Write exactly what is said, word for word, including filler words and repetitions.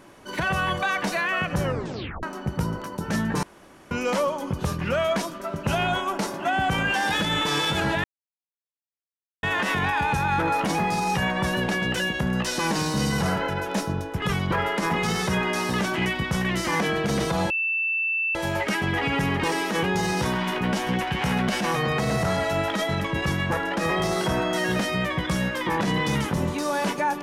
Come on back down low, low, low, low, low